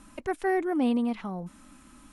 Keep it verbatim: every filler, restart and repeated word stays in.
I preferred remaining at home.